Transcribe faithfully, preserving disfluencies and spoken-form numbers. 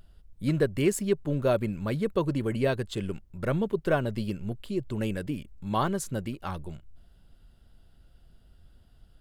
இந்தத் தேசியப் பூங்காவின் மையப்பகுதி வழியாகச் செல்லும் பிரம்மபுத்திரா நதியின் முக்கிய துணை நதி மானஸ் நதி ஆகும்.